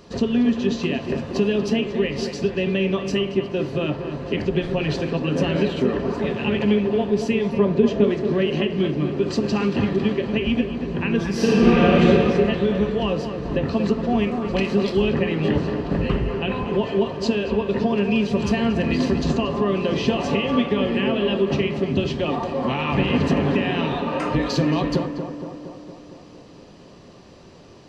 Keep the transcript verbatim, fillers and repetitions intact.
to lose just yet, so they'll take risks that they may not take if they've uh, if they've been punished a couple of times. It's true. I mean, I mean, what we're seeing from Duško is great head movement, but sometimes people do get paid. Even and as the head movement was, there comes a point when it doesn't work anymore. And what what uh, what the corner needs from Townsend is for him to start throwing those shots. Here we go. Now a level change from Duško. Wow. Big top down. Picks him up.